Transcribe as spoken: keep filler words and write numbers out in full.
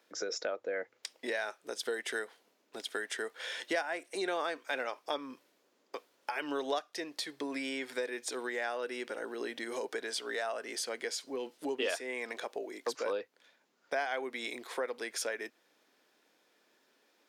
exist out there. Yeah, that's very true. That's very true. Yeah, I you know I I don't know I'm I'm reluctant to believe that it's a reality, but I really do hope it is a reality. So I guess we'll we'll be yeah. seeing in a couple weeks. Hopefully. But that I would be incredibly excited.